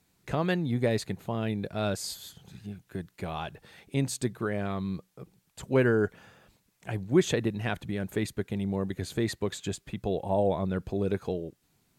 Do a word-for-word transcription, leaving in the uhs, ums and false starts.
coming. You guys can find us, good God, Instagram, Twitter. I wish I didn't have to be on Facebook anymore because Facebook's just people all on their political